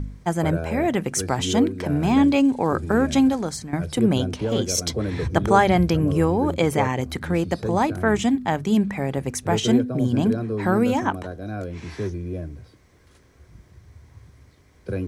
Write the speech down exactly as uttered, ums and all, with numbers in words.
as an imperative expression commanding or urging the listener to make haste. The polite ending yo is added to create the polite version of the imperative expression, meaning hurry up.